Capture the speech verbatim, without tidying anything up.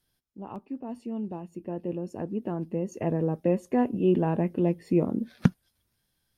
La ocupación básica de los habitantes era la pesca y la recolección.